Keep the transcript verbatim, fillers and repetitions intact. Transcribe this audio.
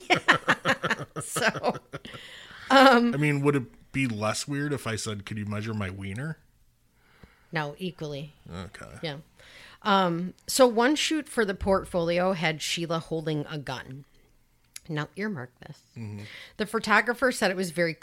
Yeah. So, um, I mean, would it be less weird if I said, could you measure my wiener? No, equally. Okay. Yeah. Um, so one shoot for the portfolio had Sheila holding a gun. Now, earmark this. Mm-hmm. The photographer said it was very